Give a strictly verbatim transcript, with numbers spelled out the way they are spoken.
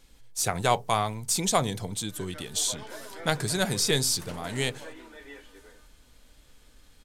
想要帮青少年同志做一点事。那可是呢很现实的嘛，因为